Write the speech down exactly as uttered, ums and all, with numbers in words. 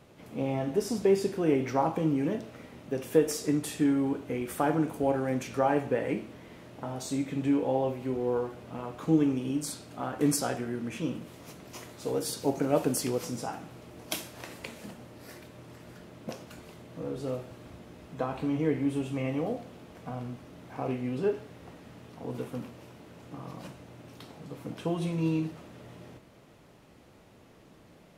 And this is basically a drop-in unit that fits into a five and a quarter inch drive bay, uh, so you can do all of your uh, cooling needs uh, inside of your machine. So let's open it up and see what's inside. There's a document here, a user's manual on how to use it, all the different, uh, all the different tools you need.